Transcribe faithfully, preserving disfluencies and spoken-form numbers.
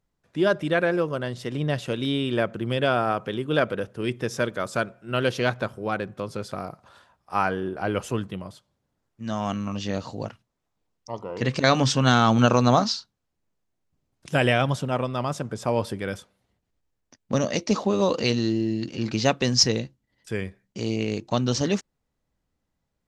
Te iba a tirar algo con Angelina Jolie, la primera película, pero estuviste cerca. O sea, no lo llegaste a jugar entonces a, al- a los últimos. No, no llegué a jugar. Ok. ¿Querés que hagamos una, una ronda más? Dale, hagamos una ronda más. Empezá vos si querés. Bueno, este juego, el, el que ya pensé, Sí. eh, cuando salió